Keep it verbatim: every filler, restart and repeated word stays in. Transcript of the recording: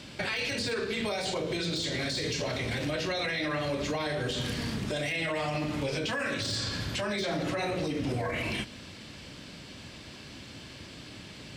I consider, people ask what business you're in, I say trucking. I'd much rather hang around with drivers than hang around with attorneys. Attorneys are incredibly boring.